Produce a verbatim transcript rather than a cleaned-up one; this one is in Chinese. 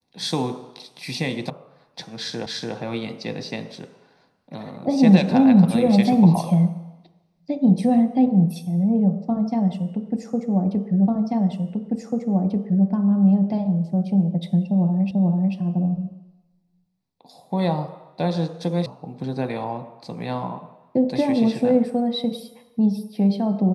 受局限于城市是还有眼界的限制。嗯，现在看来可能有些是不好的。那你居然在以前的那种放假的时候都不出去玩，就比如说放假的时候都不出去玩，就比如说爸妈没有带你说去哪个城市玩是玩啥的吗？会啊，但是这边我们不是在聊怎么样对对啊，在学习我所以时代。说的是你学校读